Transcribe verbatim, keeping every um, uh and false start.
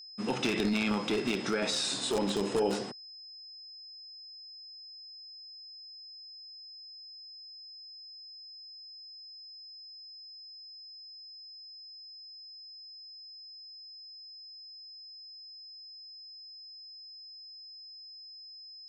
update the name, update the address, so on and so forth.